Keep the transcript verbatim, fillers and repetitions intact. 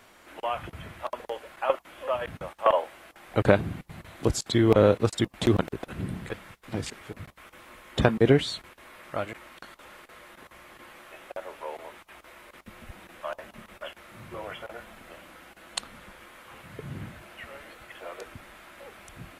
blocks tumbled outside the hull. Okay. Let's do uh, let's do two hundred then. Okay. Nice. Ten meters. Roger. Is that a roll of nine? Right. Lower center. That's right. You sound it.